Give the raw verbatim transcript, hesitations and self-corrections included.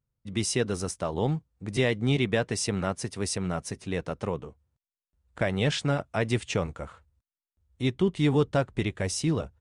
Беседа за столом, где одни ребята семнадцать-восемнадцать лет от роду. Конечно, о девчонках. И тут его так перекосило,